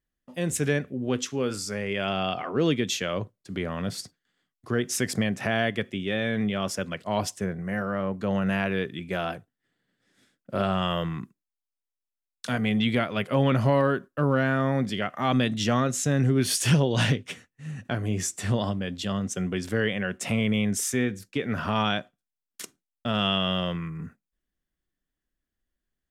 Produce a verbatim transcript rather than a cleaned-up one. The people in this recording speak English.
Incident, which was a uh, a really good show, to be honest. Great six man tag at the end. You also had like Austin and Mero going at it. You got, um, I mean, you got like Owen Hart around. You got Ahmed Johnson, who is still like, I mean, he's still Ahmed Johnson, but he's very entertaining. Sid's getting hot. Um,